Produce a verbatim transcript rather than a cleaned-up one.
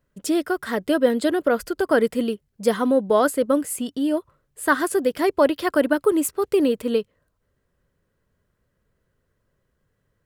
ନିଜେ ଏକ ଖାଦ୍ୟ ବ୍ୟଞ୍ଜନ ପ୍ରସ୍ତୁତ କରିଥିଲି, ଯାହା ମୋ ବସ୍ ଏବଂ ସିଇଓ ସାହସ ଦେଖାଇ ପରୀକ୍ଷା କରିବାକୁ ନିଷ୍ପତ୍ତି ନେଇଥିଲେ।